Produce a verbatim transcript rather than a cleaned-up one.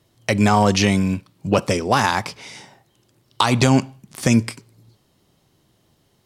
acknowledging what they lack, I don't think